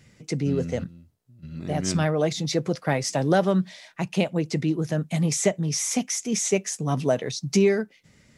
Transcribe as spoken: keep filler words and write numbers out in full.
to be with him. Amen. That's my relationship with Christ. I love him. I can't wait to be with him. And he sent me sixty-six love letters. Dear